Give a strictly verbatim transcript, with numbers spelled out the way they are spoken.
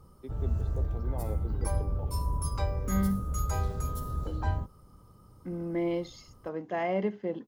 تكتب بوستات حزينة على فيسبوك طول الوقت. امم بس ماشي. طب انت عارف ال...